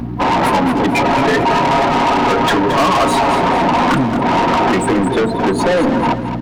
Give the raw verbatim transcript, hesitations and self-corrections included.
But to us, it seems just the same.